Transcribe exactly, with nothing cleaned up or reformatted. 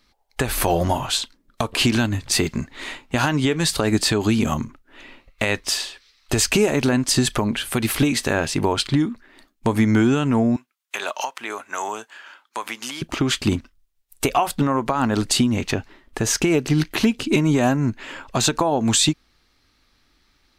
der former os, og kilderne til den. Jeg har en hjemmestrikket teori om, at der sker et eller andet tidspunkt for de fleste af os i vores liv, hvor vi møder nogen, eller oplever noget, hvor vi lige pludselig, det er ofte når du er barn eller teenager, der sker et lille klik ind i hjernen, og så går musik